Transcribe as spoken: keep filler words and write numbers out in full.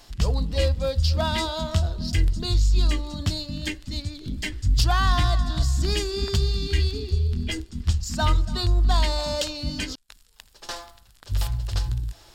Don't ever trust misunity. Try to see something that is